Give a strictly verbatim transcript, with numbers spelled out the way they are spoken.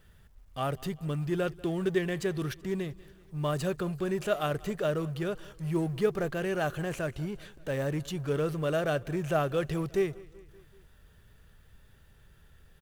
आर्थिक मंदीला तोंड देण्याच्या दृष्टीने माझ्या कंपनीचं आर्थिक आरोग्य योग्य प्रकारे राखण्यासाठी तयारीची गरज मला रात्री जागं ठेवते.